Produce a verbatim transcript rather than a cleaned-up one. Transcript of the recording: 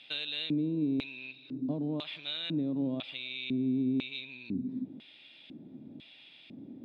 العالمين الرحمن الرحيم